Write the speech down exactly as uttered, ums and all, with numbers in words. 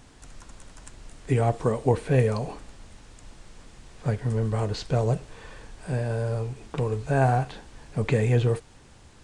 the opera Orfeo, if I can remember how to spell it. Uh, go to that. Okay, here's Orfeo.